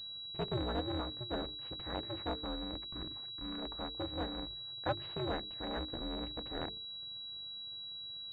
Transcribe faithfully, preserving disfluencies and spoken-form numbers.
Taking one of them off the rope, she tied herself on its teeth. When the clock was wound, up she went triumphantly into the turret.